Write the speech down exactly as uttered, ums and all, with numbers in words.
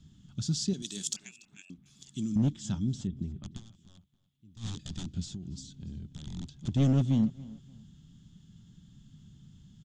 Og så ser vi det efter en unik sammensætning af den persons øh, brand. Og det er noget, vi